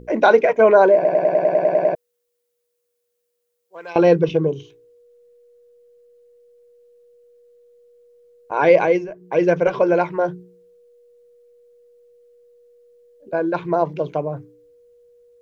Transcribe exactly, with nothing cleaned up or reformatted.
انت عليك اكله وانا علي وانا عليا البشاميل. عاي... عايز عايزه فراخ ولا لحمه؟ لا، اللحمه افضل طبعا.